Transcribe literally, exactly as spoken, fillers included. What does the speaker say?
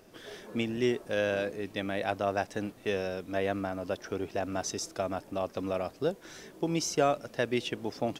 Milli e, demək, ədalətin e, müəyyən mənada körüklənməsi istiqamətində addımlar atılır. Bu missiya təbii ki, bu fond